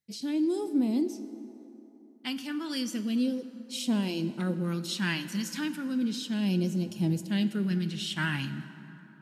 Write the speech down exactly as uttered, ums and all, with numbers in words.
Shine movement. And Kim believes that when you shine, our world shines. And it's time for women to shine, isn't it, Kim? It's time for women to shine.